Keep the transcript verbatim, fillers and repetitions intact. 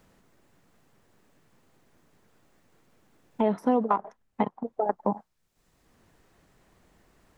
هيخسروا بعض، هيخسروا بعض.